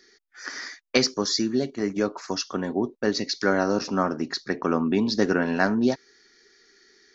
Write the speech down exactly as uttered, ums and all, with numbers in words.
És possible que el lloc fos conegut pels exploradors nòrdics precolombins de Groenlàndia i Islàndia.